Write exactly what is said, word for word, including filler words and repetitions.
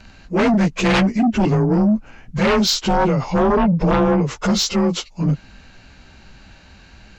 When they came into the room, there stood a whole bowl of custards on a